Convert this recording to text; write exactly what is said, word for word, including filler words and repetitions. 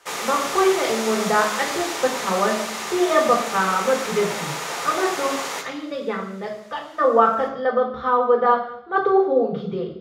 ꯃꯈꯣꯏꯅ ꯑꯩꯉꯣꯟꯗ ꯑꯇꯦꯛꯄ ꯁꯥꯋꯔ ꯇꯦꯛꯑꯕ ꯀꯥ ꯑꯃ ꯄꯤꯔꯛꯈꯤ ꯑꯃꯁꯨꯡ ꯑꯩꯅ ꯌꯥꯝꯅ ꯀꯟꯅ ꯋꯥꯀꯠꯂꯕ ꯐꯥꯎꯕꯗ ꯃꯗꯨ ꯍꯣꯡꯈꯤꯗꯦ꯫